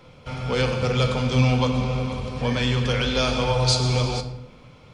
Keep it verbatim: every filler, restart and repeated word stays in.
ويغفر لكم ذنوبكم، ومن يطع الله ورسوله